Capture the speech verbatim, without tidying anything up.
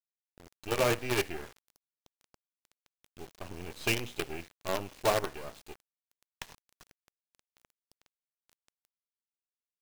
Good idea here. I mean, it seems to be. I'm flabbergasted.